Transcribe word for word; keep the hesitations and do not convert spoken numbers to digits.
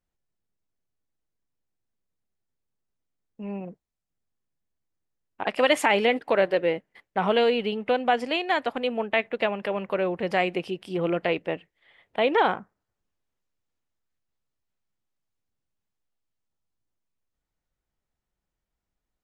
হুম। একেবারে সাইলেন্ট করে দেবে, না হলে ওই রিংটোন বাজলেই না তখনই মনটা একটু কেমন কেমন করে উঠে যাই, দেখি কি হলো টাইপের, তাই না?